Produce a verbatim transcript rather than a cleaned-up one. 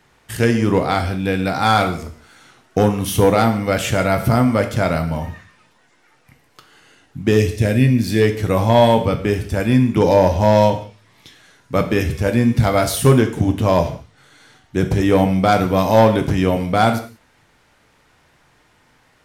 خیر اهل الارض عنصرا و شرفا و کرما. بهترین ذکرها و بهترین دعاها و بهترین توسل کوتاه به پیامبر و آل پیامبر